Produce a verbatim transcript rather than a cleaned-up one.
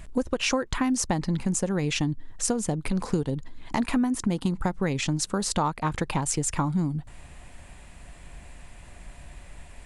With but short time spent in consideration, so Zeb concluded, and commenced making preparations for a stalk after Cassius Calhoun.